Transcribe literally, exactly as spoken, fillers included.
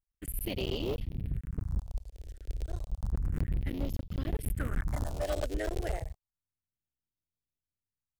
city. Oh, and there's a flower store in the middle of nowhere.